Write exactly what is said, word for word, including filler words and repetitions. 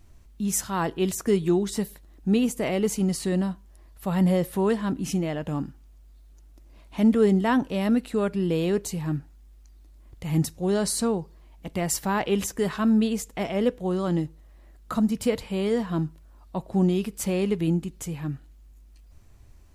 Israel elskede Josef mest af alle sine sønner, for han havde fået ham i sin alderdom. Han lod en lang ærmekjortel lave til ham. Da hans brødre så, at deres far elskede ham mest af alle brødrene, kom de til at hade ham og kunne ikke tale venligt til ham.